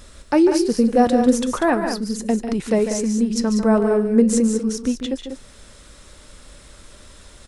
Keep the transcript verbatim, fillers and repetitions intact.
I used to think that of Mister Krauss with his empty face and neat umbrella and mincing little speeches.